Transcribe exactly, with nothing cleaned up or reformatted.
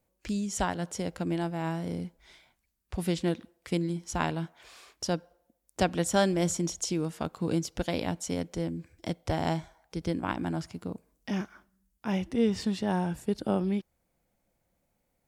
pige sejler til at komme ind og være øh, professionel kvindelig sejler. Så der bliver taget en masse initiativer for at kunne inspirere til, at, øh, at der er, det er den vej, man også kan gå. Ja, ej, det synes jeg er fedt og mega.